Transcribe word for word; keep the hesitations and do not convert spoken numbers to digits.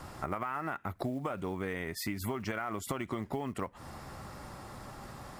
a La Habana, a Cuba, dove si svolgerà lo storico incontro